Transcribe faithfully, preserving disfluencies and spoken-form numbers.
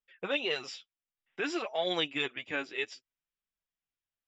The thing is, this is only good because it's